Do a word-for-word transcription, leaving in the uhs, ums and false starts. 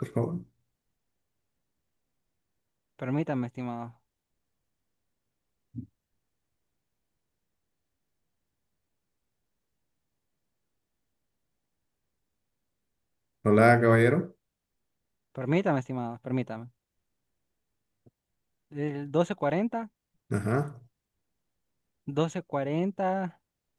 por favor. Permítame, estimado. Hola, caballero. Permítame, estimado. Permítame. El doce cuarenta, Ajá. doce cuarenta,